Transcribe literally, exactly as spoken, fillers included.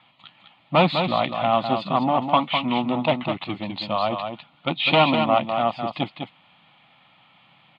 Most lighthouses are more functional than decorative inside, but Sherman Lighthouse is different.